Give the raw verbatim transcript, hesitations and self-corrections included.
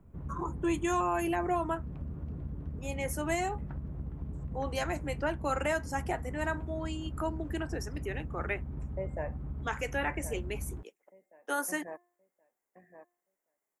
como tú y yo y la broma. Y en eso veo, un día me meto al correo, tú sabes que antes no era muy común que uno estuviese metido en el correo. Exacto. Más que todo era que si el Messenger. Entonces, ajá, ajá.